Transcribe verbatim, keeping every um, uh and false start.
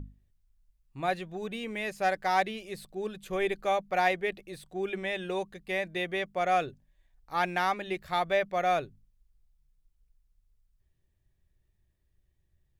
मजबूरीमे सरकारी इसकुल छोड़ि कऽ प्राइवेट इसकुलमे लोककेँ देबय पड़ल आ नाम लिखाबय पड़ल।